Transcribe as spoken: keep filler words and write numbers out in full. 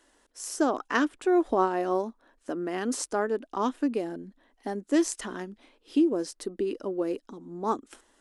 So after a while, the man started off again, and this time he was to be away a month.